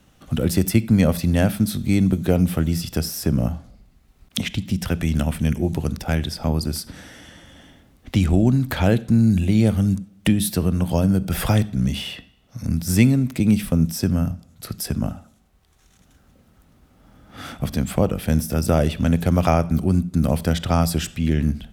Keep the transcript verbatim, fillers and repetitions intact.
Und als ihr Ticken mir auf die Nerven zu gehen begann, verließ ich das Zimmer. Ich stieg die Treppe hinauf in den oberen Teil des Hauses. Die hohen, kalten, leeren, düsteren Räume befreiten mich, und singend ging ich von Zimmer zu Zimmer. Auf dem Vorderfenster sah ich meine Kameraden unten auf der Straße spielen.